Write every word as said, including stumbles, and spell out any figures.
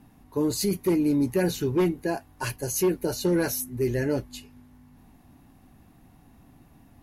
consiste en limitar sus ventas hasta ciertas horas de la noche.